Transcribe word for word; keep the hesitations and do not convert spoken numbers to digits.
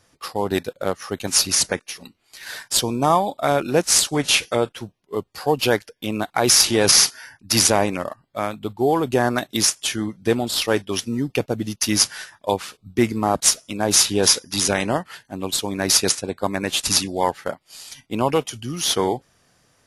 crowded uh, frequency spectrum. So now uh, let's switch uh, to a project in I C S Designer. Uh, the goal again is to demonstrate those new capabilities of big maps in I C S Designer and also in I C S Telecom and H T Z Warfare. In order to do so,